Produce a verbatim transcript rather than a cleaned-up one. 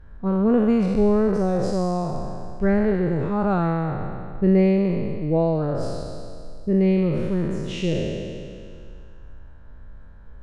On one of these boards I saw, branded with hot iron, the name Walrus, the name of Flint's ship.